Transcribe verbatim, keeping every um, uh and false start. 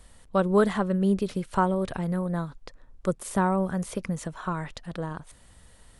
What would have immediately followed I know not, but sorrow and sickness of heart at last.